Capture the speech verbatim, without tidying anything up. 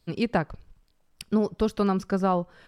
Итак, ну, то, что нам сказал